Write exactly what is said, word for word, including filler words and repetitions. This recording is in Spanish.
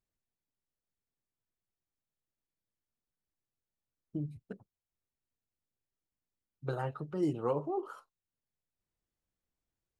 ¿Blanco pelirrojo?